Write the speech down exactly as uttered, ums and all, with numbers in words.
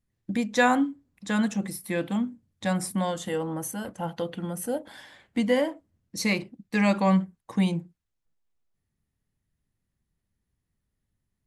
Bir Can, Can'ı çok istiyordum. Jon Snow şey olması, tahta oturması. Bir de şey Dragon Queen.